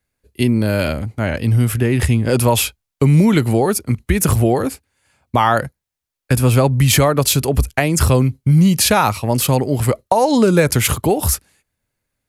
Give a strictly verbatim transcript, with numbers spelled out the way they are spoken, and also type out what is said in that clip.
in, uh, nou ja, in hun verdediging. Het was een moeilijk woord, een pittig woord. Maar het was wel bizar dat ze het op het eind gewoon niet zagen. Want ze hadden ongeveer alle letters gekocht.